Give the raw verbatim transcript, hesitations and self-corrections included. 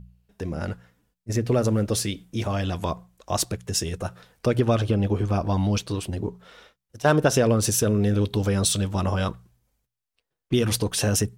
miettimään. Ja siitä tulee semmoinen tosi ihaileva aspekti siitä. Toikin varsinkin on niin kuin hyvä vaan muistutus. Niin kuin, että sehän mitä siellä on, siis siellä on niin kuin Tove Janssonin vanhoja piirustuksia ja sitten